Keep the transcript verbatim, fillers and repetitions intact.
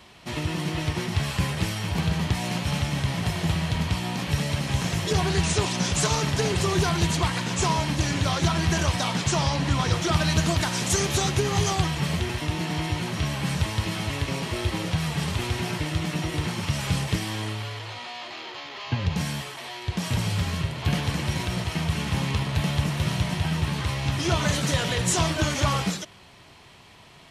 Jag vill inte slåss som du, så jag vill inte smacka som du gör. Jag vill inte rofta som du har gjort. Jag vill inte koka sup som du har gjort. Jag vill inte tävligt som du gör.